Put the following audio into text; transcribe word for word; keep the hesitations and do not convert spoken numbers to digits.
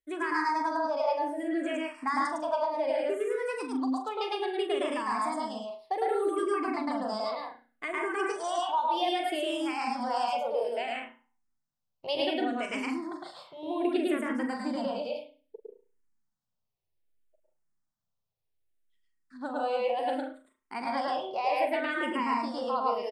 मुझे गाना आना था तो करेगा, किसी दिन मुझे डांस करने का मन करेगा, किसी दिन मुझे बुक पढ़ने का मन नहीं करेगा, ऐसा नहीं है। पर वो मूड के ऊपर डिपेंड होता है ना। एंड तो एक हॉबी है बस यही है जो है छोटे होते हैं मेरे तो बहुत हैं मूड के हिसाब से बदलती रहती है। एंड भाई ऐसे सामान दिखाया कि ये हॉबी